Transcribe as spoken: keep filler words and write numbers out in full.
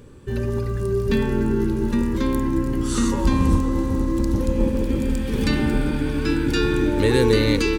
میدونی